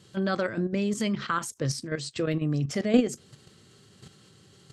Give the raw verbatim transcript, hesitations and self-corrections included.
Another amazing hospice nurse joining me today is